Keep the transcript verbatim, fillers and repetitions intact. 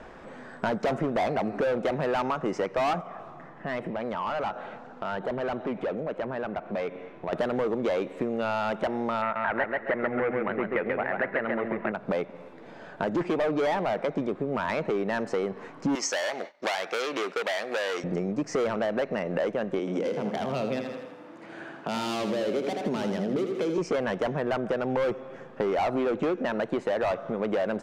À, trong phiên bản động cơ một trăm hai mươi lăm á, thì sẽ có hai phiên bản nhỏ, đó là à, một trăm hai mươi lăm tiêu chuẩn và một trăm hai mươi lăm đặc biệt. Và một trăm năm mươi cũng vậy, phiên uh, trăm một trăm năm mươi phiên bản tiêu chuẩn và một trăm năm mươi phiên bản đặc biệt. À, trước khi báo giá và các chương trình khuyến mãi thì Nam sẽ chia sẻ một vài cái điều cơ bản về những chiếc xe Honda Black này để cho anh chị dễ tham khảo hơn nha. À, về cái cách mà nhận biết cái chiếc xe này một trăm hai mươi lăm, một trăm năm mươi thì ở video trước Nam đã chia sẻ rồi, nhưng bây giờ Nam